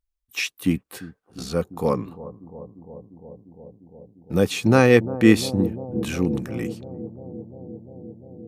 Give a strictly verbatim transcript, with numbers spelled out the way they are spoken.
чтит закон. Ночная песнь джунглей.